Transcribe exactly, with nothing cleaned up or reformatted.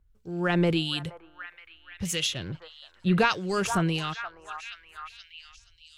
remedied position. You got worse on the offense.